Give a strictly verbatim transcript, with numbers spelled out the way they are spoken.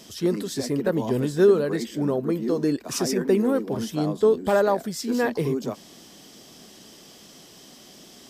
ciento sesenta millones de dólares, un aumento del sesenta y nueve por ciento para la oficina ejecutiva.